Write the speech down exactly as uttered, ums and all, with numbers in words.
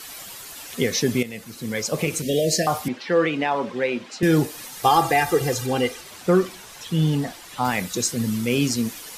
Yeah, should be an interesting race. Okay, to the Los Al Futurity, now a grade two. Bob Baffert has won it thirteen times. Just an amazing